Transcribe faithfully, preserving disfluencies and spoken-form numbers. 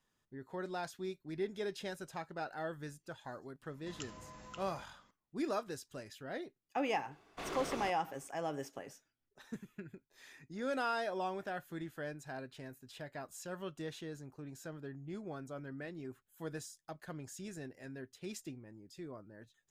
We recorded last week. We didn't get a chance to talk about our visit to Heartwood Provisions. Oh, we love this place, right? Oh, yeah. It's close to my office. I love this place. You and I, along with our foodie friends, had a chance to check out several dishes, including some of their new ones on their menu for this upcoming season, and their tasting menu, too, on there.